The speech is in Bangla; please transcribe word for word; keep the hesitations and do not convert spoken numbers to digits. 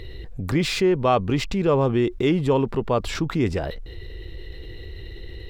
গ্রীষ্মে বা বৃষ্টির অভাবে এই জলপ্রপাত শুকিয়ে যায়।